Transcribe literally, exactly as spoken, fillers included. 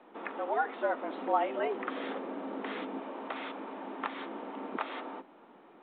the work surface slightly.